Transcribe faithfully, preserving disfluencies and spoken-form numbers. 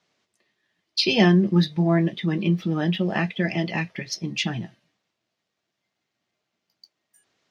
Qian was born to an influential actor and actress in China.